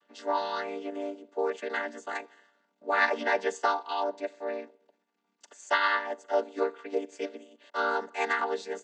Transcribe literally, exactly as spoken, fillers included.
drawing and then your poetry, and I'm just like, wow, you know, I just saw all different sides of your creativity, um, and I was just